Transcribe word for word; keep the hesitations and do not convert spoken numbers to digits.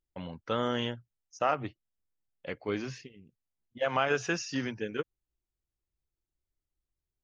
uma montanha, sabe? É coisa assim. E é mais acessível, entendeu?